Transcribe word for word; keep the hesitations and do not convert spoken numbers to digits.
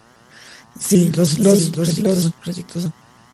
Sí, los, los, los, los proyectos